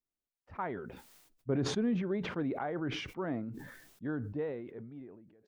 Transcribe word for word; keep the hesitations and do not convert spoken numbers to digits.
tired. But as soon as you reach for the Irish Spring, your day immediately gets